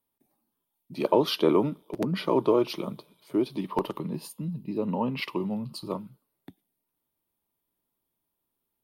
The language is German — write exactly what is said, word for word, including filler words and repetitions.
Die Ausstellung "Rundschau Deutschland" führte die Protagonisten dieser neuen Strömungen zusammen.